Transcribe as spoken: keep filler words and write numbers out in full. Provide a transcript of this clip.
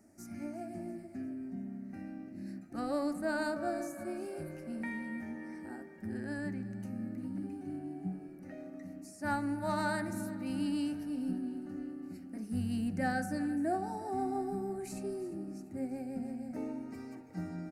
Both of us thinking how good it can be. Someone is speaking, but he doesn't know she's there.